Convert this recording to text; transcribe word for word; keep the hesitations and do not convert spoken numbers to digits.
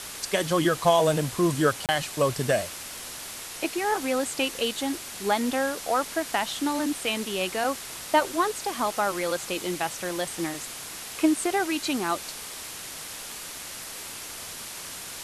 Schedule your call and improve your cash flow today. If you're a real estate agent, lender, or professional in San Diego that wants to help our real estate investor listeners, consider reaching out